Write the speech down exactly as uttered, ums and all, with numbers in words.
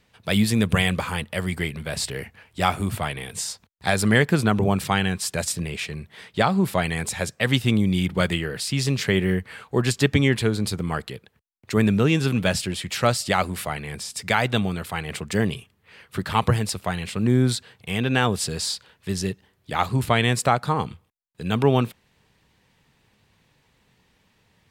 by using the brand behind every great investor, Yahoo Finance. As America's number one finance destination, Yahoo Finance has everything you need, whether you're a seasoned trader or just dipping your toes into the market. Join the millions of investors who trust Yahoo Finance to guide them on their financial journey. For comprehensive financial news and analysis, visit yahoo finance dot com. The number one